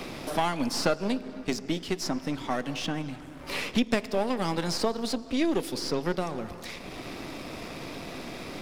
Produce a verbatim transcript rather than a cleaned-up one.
farm when suddenly his beak hit something hard and shiny. He pecked all around it and saw that it was a beautiful silver dollar.